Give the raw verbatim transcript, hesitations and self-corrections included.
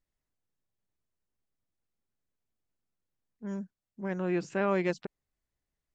Mm, Bueno, Dios te oiga.